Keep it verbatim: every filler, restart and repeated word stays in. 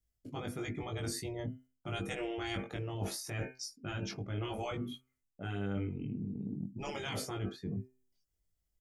podem fazer aqui uma gracinha para terem uma época nove sete, uh, desculpem, nove oito, um, no melhor cenário possível.